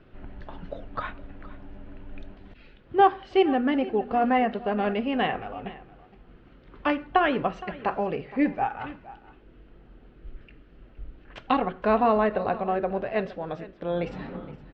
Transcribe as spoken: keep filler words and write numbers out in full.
On kuulkaa. No, sinne meni kuulkaa meidän tota noin hinajamelonen. Ai taivas, että oli hyvää. Arvakkaa vaan, laitellaanko noita muuten ensi vuonna sitten lisää.